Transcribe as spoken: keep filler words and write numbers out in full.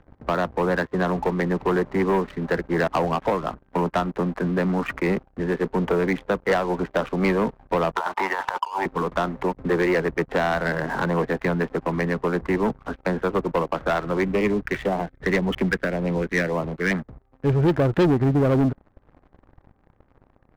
para poder asinar un convenio colectivo sin ter que ir a unha folga. Por lo tanto, entendemos que, desde ese punto de vista, é algo que está asumido pola plantilla da C O E e, por lo tanto, debería de pechar a negociación deste convenio colectivo as pensas do que pode pasar no vindeiro, que xa teríamos que empezar a negociar o ano que ven. Eso sí, cartel de crítica a la